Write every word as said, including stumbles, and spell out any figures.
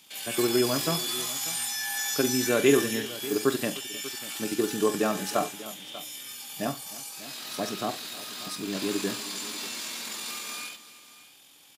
After the radio alarm sound, cutting these uh, dados in here for the first attempt to make the guillotine go up and down and stop. Now, slice the top, and smoothing out the edges there.